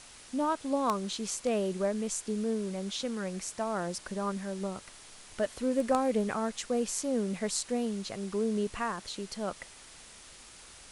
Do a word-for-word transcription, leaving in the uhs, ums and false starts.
Not long she stayed where misty moon and shimmering stars could on her look, but through the garden archway soon her strange and gloomy path she took.